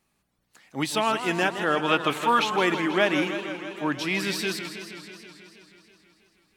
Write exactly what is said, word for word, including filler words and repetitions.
And we saw in that parable that the first way to be ready for Jesus'